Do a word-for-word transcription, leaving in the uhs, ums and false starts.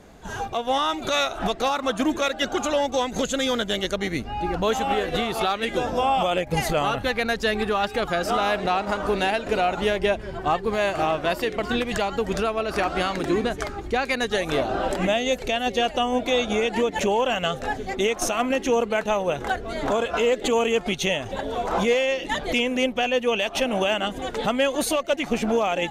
अवाम का वकार मजरू करके कुछ लोगों को हम खुश नहीं होने देंगे कभी भी। ठीक है, बहुत शुक्रिया जी। अस्सलाम वालेकुम। वालेकुम सलाम। आप क्या कहना चाहेंगे जो आज का फैसला है, इमरान खान को नाअहल करार दिया गया? आपको मैं वैसे पर्सनली भी जानता हूँ, गुजरावाला से आप यहाँ मौजूद हैं, क्या कहना चाहेंगे आप? मैं ये कहना चाहता हूँ कि ये जो चोर है ना, एक सामने चोर बैठा हुआ है और एक चोर ये पीछे है। ये तीन दिन पहले जो इलेक्शन हुआ है ना, हमें उस वक्त ही खुशबू आ रही